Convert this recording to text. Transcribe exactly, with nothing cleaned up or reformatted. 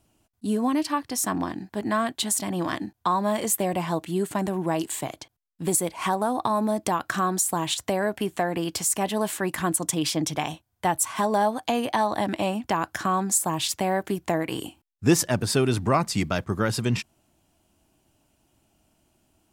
You want to talk to someone, but not just anyone. Alma is there to help you find the right fit. Visit helloalma.com slash therapy thirty to schedule a free consultation today. That's helloalma.com slash therapy thirty. This episode is brought to you by Progressive Insurance.